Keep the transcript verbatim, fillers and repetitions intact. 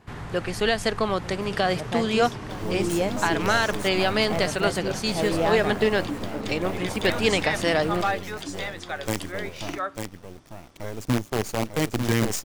Lo que suele hacer como técnica de estudio es armar previamente, hacer los ejercicios. Obviamente uno en un principio tiene que hacer algunos...